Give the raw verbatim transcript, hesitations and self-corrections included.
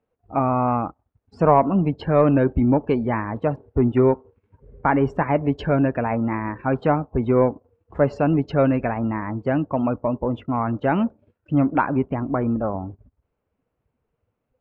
สอบนั่งวิเชอร์ในปีมกเกียร์choประโยคปฏิเสธวิเชอร์ในกลายนาให้ cho ประโยค question วิเชอร์ในกลายนาจังก็ไม่ปนปนงอนจังขยมด่าวิเตียงใบมดอง